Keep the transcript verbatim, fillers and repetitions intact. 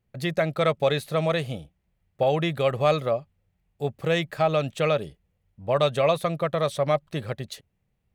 ଆଜି ତାଙ୍କର ପରିଶ୍ରମରେ ହିଁ ପୌଡ଼ି ଗଢ଼ୱାଲର ଉଫ୍ରୈଖାଲ୍ ଅଞ୍ଚଳରେ ବଡ଼ ଜଳ ସଙ୍କଟର ସମାପ୍ତି ଘଟିଛି ।